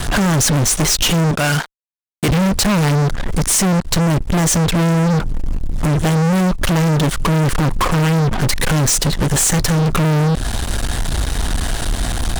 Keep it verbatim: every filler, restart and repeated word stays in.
hers was this chamber. In her time it seemed to me a pleasant room, for then no cloud of grief or crime had cursed it with a settled gloom.